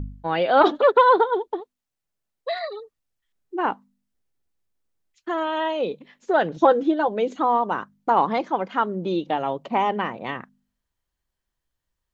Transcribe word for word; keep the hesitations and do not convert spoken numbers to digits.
น้อยเออแบบใช่ส่วนคนที่เราไม่ชอบอ่ะต่อให้เขาทำดีกับเราแค่ไหนอ่ะ